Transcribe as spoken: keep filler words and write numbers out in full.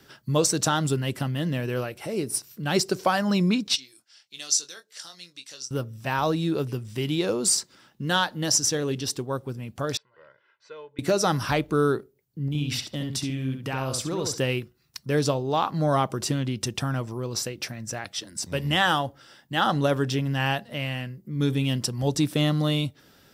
most of the times when they come in there, they're like, hey, it's nice to finally meet you. You know, so they're coming because of the value of the videos, not necessarily just to work with me personally. So because I'm hyper niched into Dallas real estate, there's a lot more opportunity to turn over real estate transactions. But now, now I'm leveraging that and moving into multifamily,